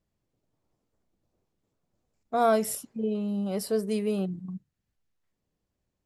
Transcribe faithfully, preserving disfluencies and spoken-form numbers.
Ay, sí, eso es divino.